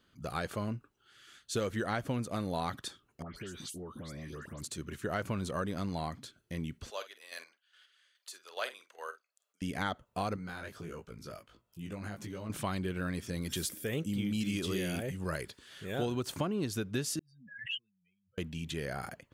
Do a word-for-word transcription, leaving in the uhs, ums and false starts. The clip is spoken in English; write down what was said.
the iPhone. So if your iPhone's unlocked, I'm sure this works on the Android phones too, but if your iPhone is already unlocked and you plug it in to the Lightning port, the app automatically opens up. You don't have to go and find it or anything. It just Thank immediately, you, D J I. Right. Yeah. Well, what's funny is that this isn't actually made by D J I.